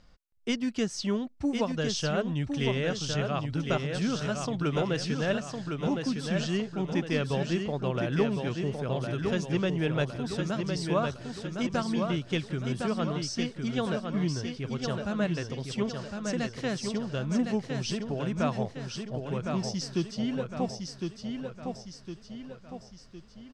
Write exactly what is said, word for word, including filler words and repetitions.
Éducation, pouvoir d'achat, nucléaire, Gérard Depardieu, Rassemblement national. Beaucoup de sujets ont été abordés pendant la longue conférence de presse d'Emmanuel Macron ce mardi soir. Et parmi les quelques mesures annoncées, il y en a une qui retient pas mal l'attention, c'est la création d'un nouveau congé pour les parents. En quoi consiste-t-il ? Consiste-t-il ? Consiste-t-il ? Consiste-t-il ?